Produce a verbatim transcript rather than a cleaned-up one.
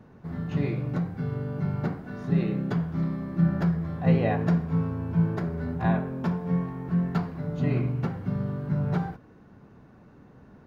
G, C, A, F, F, G.